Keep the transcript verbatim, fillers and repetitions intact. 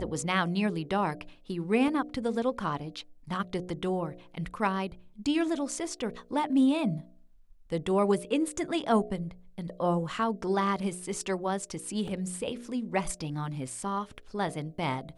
it was now nearly dark, he ran up to the little cottage, knocked at the door, and cried, "Dear little sister, let me in." The door was instantly opened, and oh, how glad his sister was to see him safely resting on his soft, pleasant bed.